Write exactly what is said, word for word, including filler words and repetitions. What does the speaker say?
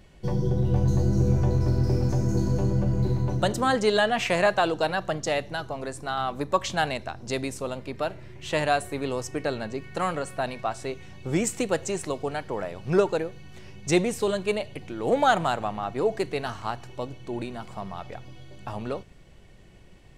પંચમહાલ જિલ્લાના શહેરા તાલુકાના પંચાયતના કોંગ્રેસના વિપક્ષના નેતા જેબી સોલંકી પર શહેરા સિવિલ હોસ્પિટલ નજીક ત્રણ રસ્તાની પાસે વીસ થી પચીસ લોકોના ટોળાએ હુમલો કર્યો. જેબી સોલંકીને એટલો માર મારવામાં આવ્યો કે તેના હાથ પગ તોડી નાખવામાં આવ્યા. આ હુમલો